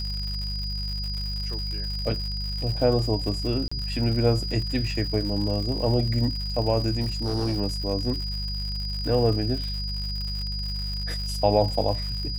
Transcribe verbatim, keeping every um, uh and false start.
Çok iyi. Makarna salatası. Şimdi biraz etli bir şey koymam lazım. Ama gün tabağı dediğim için ona uyması lazım. Ne olabilir? Salam falan.